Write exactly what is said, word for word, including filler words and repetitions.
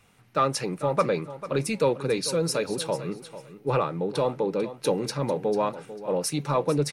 但情況不明。我哋知道佢哋傷勢好重。烏克蘭武裝部隊總參謀部話，俄羅斯炮轟咗